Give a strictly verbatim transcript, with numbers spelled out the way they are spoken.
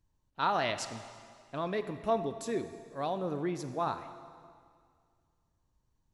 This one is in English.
I'll ask him, and I'll make him pumble too, or I'll know the reason why.